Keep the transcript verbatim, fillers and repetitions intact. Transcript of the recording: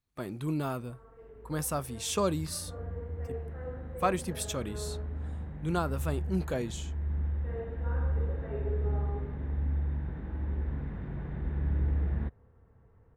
Bem, do nada, começa a vir chouriço, tipo, vários tipos de chouriço. Do nada vem um queijo.